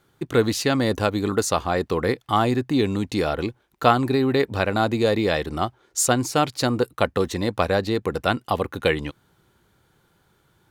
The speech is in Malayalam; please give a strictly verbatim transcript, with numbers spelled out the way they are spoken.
പ്രവിശ്യാ മേധാവികളുടെ സഹായത്തോടെ ആയിരത്തി എണ്ണൂറ്റിയാറിൽ കാൻഗ്രയുടെ ഭരണാധികാരിയായിരുന്ന സൻസാർ ചന്ദ് കട്ടോച്ചിനെ പരാജയപ്പെടുത്താൻ അവർക്ക് കഴിഞ്ഞു.